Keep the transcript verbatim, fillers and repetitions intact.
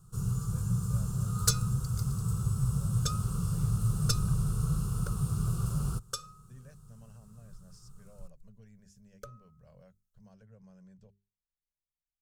Det är lätt när man hamnar i en sån här spiral att man går in i sin egen bubbla, och jag kommer aldrig glömma när min dotter